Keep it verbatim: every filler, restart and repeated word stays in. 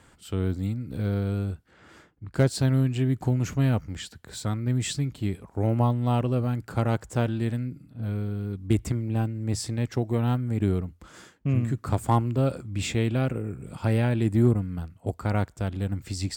söylediğin. Ee, birkaç sene önce bir konuşma yapmıştık. Sen demiştin ki romanlarda ben karakterlerin e, betimlenmesine çok önem veriyorum. Çünkü hmm. kafamda bir şeyler hayal ediyorum ben. O karakterlerin fiziksel